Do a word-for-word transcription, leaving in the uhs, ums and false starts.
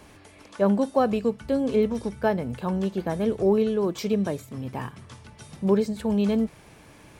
영국과 미국 등 일부 국가는 격리 기간을 오 일로 줄인 바 있습니다. 모리슨 총리는